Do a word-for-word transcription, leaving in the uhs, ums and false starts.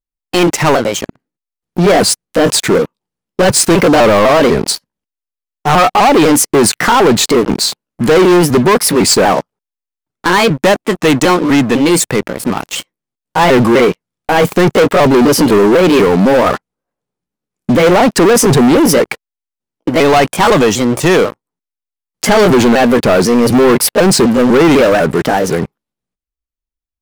in television. Yes, that's true. Let's think about our audience. Our audience is college students. They use the books we sell. I bet that they don't read the newspapers much. I agree. I think they probably listen to the radio more. They like to listen to music. They like television too. Television advertising is more expensive than radio advertising.